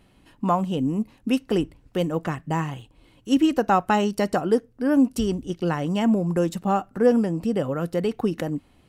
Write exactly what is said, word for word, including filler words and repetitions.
มองเห็นวิกฤตเป็นโอกาสได้อีพีต่อๆไปจะเจาะลึกเรื่องจีนอีกหลายแง่มุมโดยเฉพาะเรื่องหนึ่งที่เดี๋ยวเราจะได้คุยกัน